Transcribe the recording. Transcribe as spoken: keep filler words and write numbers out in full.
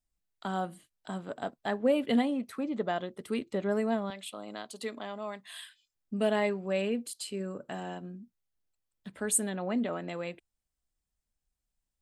of of uh, I waved, and I tweeted about it. The tweet did really well, actually, not to toot my own horn, but I waved to um, a person in a window, and they waved